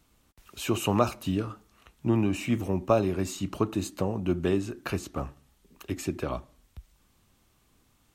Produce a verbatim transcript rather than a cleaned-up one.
Sur son martyre, nous ne suivrons pas les récits protestants de Bèze Crespin, et cetera.